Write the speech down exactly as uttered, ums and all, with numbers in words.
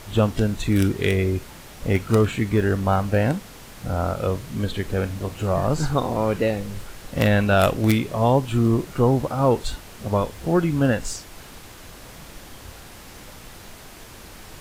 jumped into a a grocery getter mom van uh, of Mister Kevin Hinkle Draws. Oh, dang. And uh, we all drew, drove out about forty minutes